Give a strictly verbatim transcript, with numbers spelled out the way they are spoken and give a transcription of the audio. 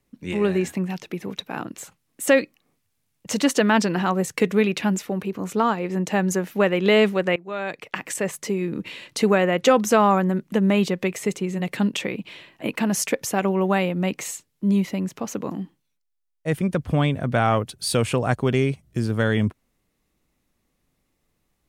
Yeah. All of these things have to be thought about. So to just imagine how this could really transform people's lives in terms of where they live, where they work, access to to where their jobs are and the, the major big cities in a country, it kind of strips that all away and makes new things possible. I think the point about social equity is a very important